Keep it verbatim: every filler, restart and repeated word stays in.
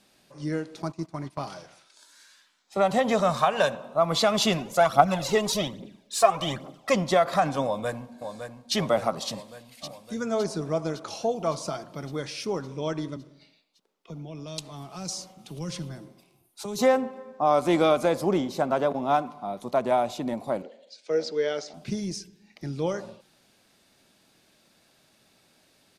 year twenty twenty-five. 虽然天气很寒冷，让我们相信，在寒冷的天气，上帝更加看重我们，我们敬拜他的心。Even though it's rather cold outside, but we're sure the Lord even put more love on us to worship Him. 首先啊，这个在主里向大家问安啊，祝大家新年快乐。First, we ask peace in Lord.